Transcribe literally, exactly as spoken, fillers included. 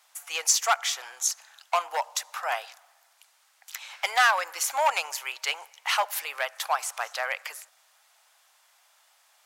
the instructions on what to pray. And now in this morning's reading, helpfully read twice by Derek, because